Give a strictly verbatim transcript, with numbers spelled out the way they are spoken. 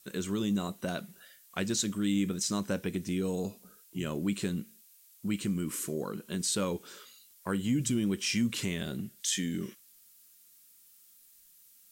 is really not that. I disagree, but it's not that big a deal. You know, we can we can move forward. And so, are you doing what you can to